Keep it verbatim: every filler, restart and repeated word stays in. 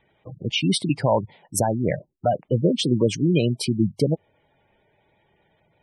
which used to be called Zaire, but eventually was renamed to the Democratic